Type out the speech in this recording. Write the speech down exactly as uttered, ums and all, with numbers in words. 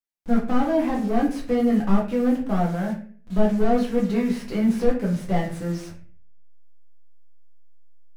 Her father had once been an opulent farmer, but was reduced in circumstances.